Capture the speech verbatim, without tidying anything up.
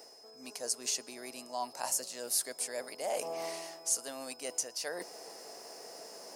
because we should be reading long passages of Scripture every day. So then when we get to church,